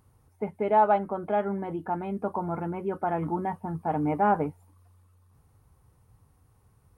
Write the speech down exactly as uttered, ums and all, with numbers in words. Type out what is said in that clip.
Se esperaba encontrar un medicamento como remedio para algunas enfermedades.